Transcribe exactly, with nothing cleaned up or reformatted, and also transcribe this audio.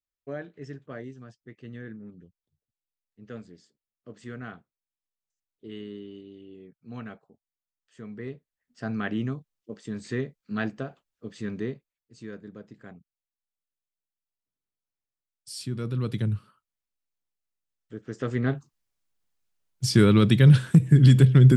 ¿Cuál es el país más pequeño del mundo? Entonces, opción A, eh, Mónaco. Opción B, San Marino. Opción C, Malta. Opción D, Ciudad del Vaticano. Ciudad del Vaticano. Respuesta final. Ciudad del Vaticano. Literalmente